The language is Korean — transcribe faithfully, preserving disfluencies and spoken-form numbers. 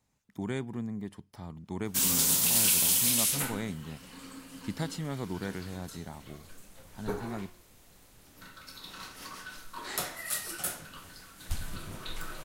노래 부르는 게 좋다, 노래 부르는 게 해야지라고 생각한 거에 이제 기타 치면서 노래를 해야지라고 하는 생각이